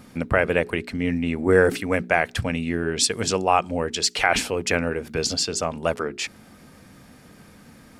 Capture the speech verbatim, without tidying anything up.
in the private equity community, where if you went back twenty years, it was a lot more just cash flow generative businesses on leverage.